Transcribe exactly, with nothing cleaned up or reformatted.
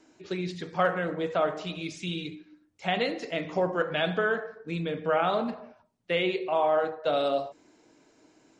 Pleased to partner with our T E C tenant and corporate member, Lehman Brown. They are the